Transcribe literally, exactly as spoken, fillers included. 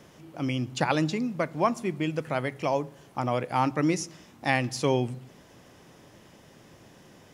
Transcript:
I mean, challenging. But once we build the private cloud on our on-premise, and so